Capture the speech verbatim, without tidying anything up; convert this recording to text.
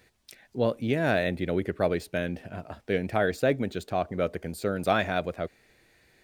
Well, yeah, and you know, we could probably spend uh, the entire segment just talking about the concerns I have with how